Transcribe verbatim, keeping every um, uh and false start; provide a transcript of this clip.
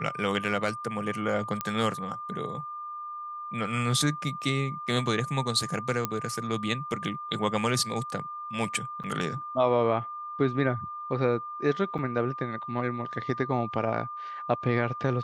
la- logré la palta, molerla con tenedor nomás, pero no, no sé qué, qué, qué me podrías como aconsejar para poder hacerlo bien, porque el, el guacamole sí me gusta mucho, en realidad. Va, va, va. Pues mira, o sea, es recomendable tener como el molcajete como para apegarte a los